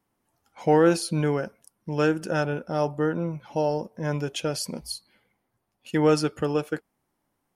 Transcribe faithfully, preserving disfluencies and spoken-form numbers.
Horace Newitt lived at Alberton Hall and the Chestnuts. He was a prolific